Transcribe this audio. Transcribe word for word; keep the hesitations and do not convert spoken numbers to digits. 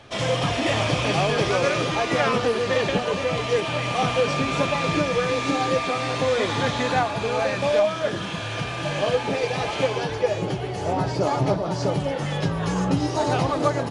Okay, that's good, that's good. Awesome, awesome.